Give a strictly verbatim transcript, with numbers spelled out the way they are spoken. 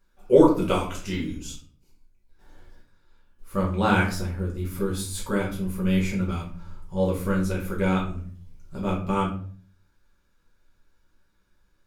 Orthodox Jews. From Lax, I heard the first scraps of information about all the friends I'd forgotten, about Bob